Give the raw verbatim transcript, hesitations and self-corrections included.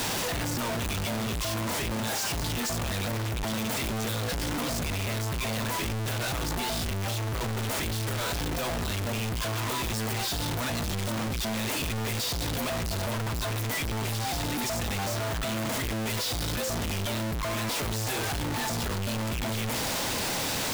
Ass no nigga, you need to shoot big nuts. Can't swing like a clean dick jug. I'm a skinny ass nigga and a big nut. I was this shit, you should roll with a big strut. Don't blame me, I'm really this bitch. When I introduce my bitch, you gotta eat it, bitch. You might just want to talk to me, bitch. Niggas said it's a beat, real bitch. This nigga, yeah, I'm a true still. That's true, he, he, he, he.